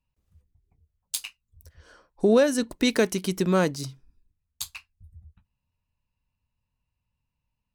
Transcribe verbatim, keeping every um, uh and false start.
Huwezi kupika tikiti maji.